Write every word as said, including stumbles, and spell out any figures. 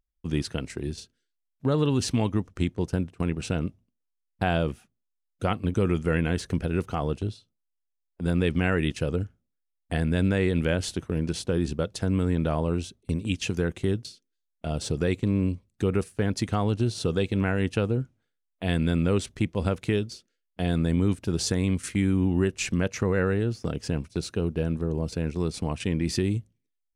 of these countries, relatively small group of people, ten to twenty percent, have gotten to go to very nice competitive colleges, and then they've married each other, and then they invest, according to studies, about ten million dollars in each of their kids, uh, so they can go to fancy colleges, so they can marry each other, and then those people have kids, and they move to the same few rich metro areas like San Francisco, Denver, Los Angeles, Washington, D C,